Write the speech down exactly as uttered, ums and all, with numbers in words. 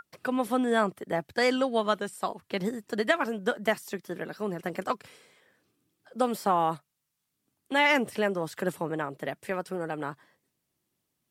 kommer få nya antidepp. Det är lovade saker hit. Och det, det var en destruktiv relation helt enkelt. Och de sa, när jag äntligen då skulle få min antidepp, för jag var tvungen att lämna